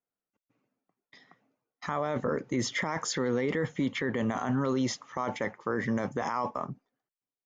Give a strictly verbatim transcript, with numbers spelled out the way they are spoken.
However, these tracks were later featured in an unreleased project version of the album.